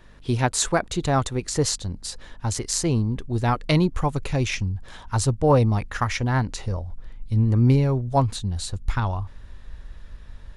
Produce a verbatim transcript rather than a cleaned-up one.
He had swept it out of existence, as it seemed, without any provocation, as a boy might crush an ant-hill, in the mere wantonness of power.